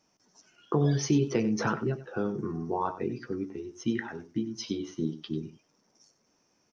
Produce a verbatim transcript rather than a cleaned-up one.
公司政策一向唔話俾佢地知係邊次事件